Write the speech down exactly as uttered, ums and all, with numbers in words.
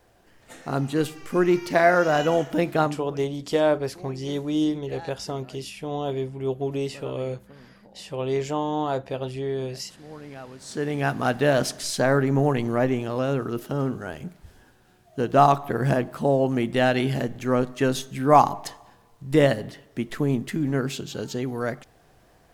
I'm just pretty tired. I don't think I'm... Toujours délicat parce qu'on dit oui, mais la personne en question avait voulu rouler sur, euh, sur les gens, a perdu... Euh, This morning I was sitting at my desk Saturday morning writing a letter. The phone rang. The doctor had called me. Daddy had dro- just dropped dead between two nurses as they were... Ex-